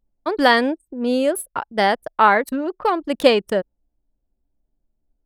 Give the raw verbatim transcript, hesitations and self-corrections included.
Don't blend meals that are too complicated.